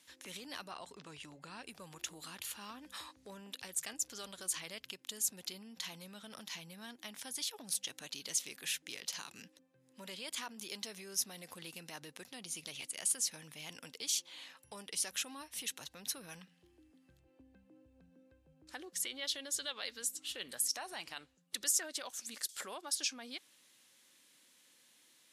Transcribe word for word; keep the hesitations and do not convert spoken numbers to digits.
Wir reden aber auch über Yoga, über Motorradfahren und als ganz besonderes Highlight gibt es mit den Teilnehmerinnen und Teilnehmern ein Versicherungs-Jeopardy, das wir gespielt haben. Moderiert haben die Interviews meine Kollegin Bärbel Büttner, die Sie gleich als erstes hören werden, und ich. Und ich sag schon mal, viel Spaß beim Zuhören. Hallo Xenia, schön, dass du dabei bist. Schön, dass ich da sein kann. Du bist ja heute auch wie Explore. Warst du schon mal hier?